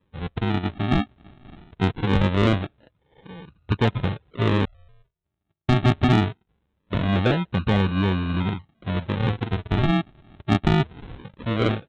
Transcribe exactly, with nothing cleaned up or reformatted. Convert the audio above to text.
Peut-être